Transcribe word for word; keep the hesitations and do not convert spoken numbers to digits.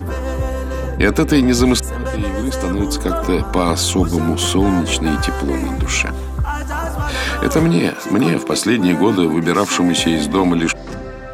И от этой незамысловатой игры становится как-то по-особому солнечно и тепло на душе. Это мне, мне, в последние годы выбиравшемуся из дома лишь